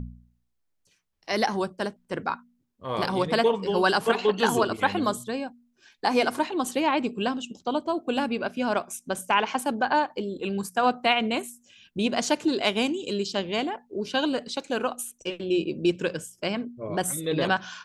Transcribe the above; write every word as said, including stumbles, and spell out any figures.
آه لا هو الثلاث ارباع. اه لا هو يعني ثلاث برضه هو الافراح برضه لا هو جزء الافراح يعني. المصريه لا هي الافراح المصريه عادي كلها مش مختلطه وكلها بيبقى فيها رقص، بس على حسب بقى ال- المستوى بتاع الناس بيبقى شكل الاغاني اللي شغاله وشغل شكل الرقص اللي بيترقص، فاهم؟ اه بس احنا انما لا